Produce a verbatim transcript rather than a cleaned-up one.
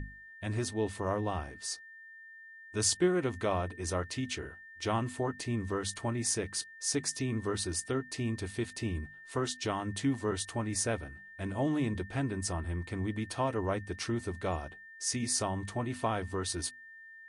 and His will for our lives. The Spirit of God is our teacher, John fourteen verse twenty-six, sixteen verses thirteen to fifteen, First John two verse twenty-seven, and only in dependence on Him can we be taught aright the truth of God, see Psalm twenty-five verses